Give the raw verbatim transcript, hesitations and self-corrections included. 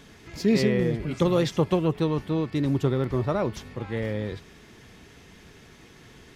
Sí, eh, sí. Y todo esto, todo, todo, todo tiene mucho que ver con los Arauts, porque